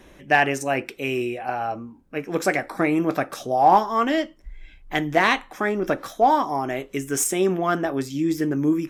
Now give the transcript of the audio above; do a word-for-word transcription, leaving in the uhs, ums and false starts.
that is like a, um, like looks like a crane with a claw on it. And that crane with a claw on it is the same one that was used in the movie